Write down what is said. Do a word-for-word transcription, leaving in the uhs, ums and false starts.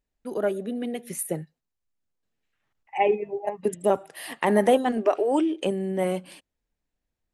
قريبين منك في السن. ايوه بالظبط. انا دايما بقول ان